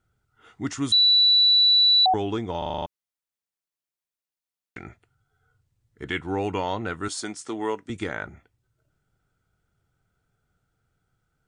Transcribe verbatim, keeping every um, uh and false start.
which was rolling on. It had rolled on ever since the world began.